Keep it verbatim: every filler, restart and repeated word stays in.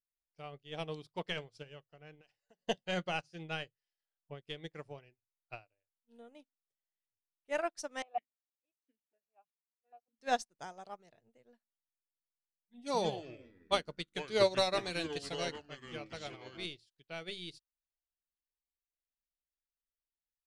Tämä onkin ihan uusi kokemus, ei olekaan ennen päässyt näin oikein mikrofonin ääreen. No niin. Kerroksä meille ja työstä täällä Ramirentillä? Joo, aika pitkä työura Ramirentissa kaiken kaikkiaan takana on viisikymmentäviisi.